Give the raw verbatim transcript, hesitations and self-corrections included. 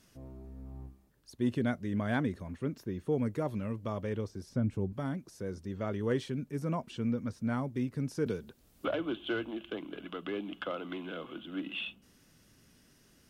Speaking at the Miami conference, the former governor of Barbados' central bank says devaluation is an option that must now be considered. I would certainly think that the Barbadian economy now has reached